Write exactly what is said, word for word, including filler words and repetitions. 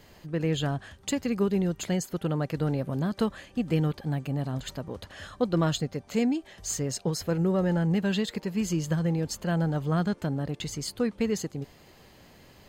Бележа четири години од членството на Македонија во НАТО и денот на Генералштабот. Од домашните теми се осврнуваме на неважечките визии издадени од страна на владата на речиси сто и педесет